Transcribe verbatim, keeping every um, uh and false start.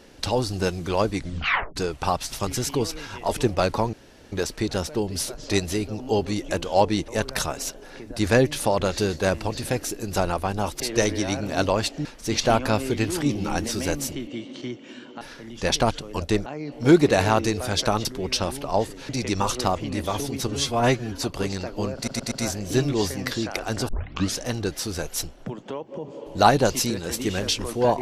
tausenden Gläubigen der Papst Franziskus auf dem Balkon des Petersdoms den Segen Urbi et Orbi Erdkreis. Die Welt forderte der Pontifex in seiner Weihnacht derjenigen erleuchten, sich stärker für den Frieden einzusetzen. Der Stadt und dem möge der Herr den Verstandsbotschaft auf, die die Macht haben, die Waffen zum Schweigen zu bringen und die, die, diesen sinnlosen Krieg ein sofortiges Ende zu setzen. Leider ziehen es die Menschen vor,